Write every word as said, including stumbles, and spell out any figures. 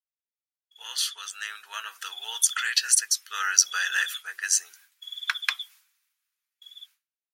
Walsh was named one of the world's greatest explorers by Life magazine.